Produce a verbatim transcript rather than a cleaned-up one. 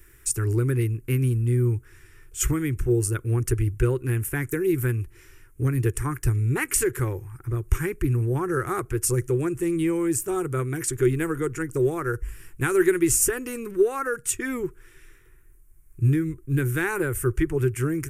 They're limiting any new swimming pools that want to be built. And in fact, they're even wanting to talk to Mexico about piping water up. It's like the one thing you always thought about Mexico. You never go drink the water. Now they're going to be sending water to New Nevada for people to drink